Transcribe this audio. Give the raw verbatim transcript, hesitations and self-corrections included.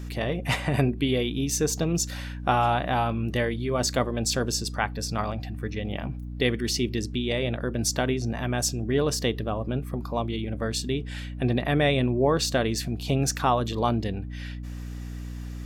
okay, and B A E Systems, uh, um, their U S government services practice in Arlington, Virginia. David received his B A in Urban Studies and M S in Real Estate Development from Columbia University and an M A in War Studies from King's College London.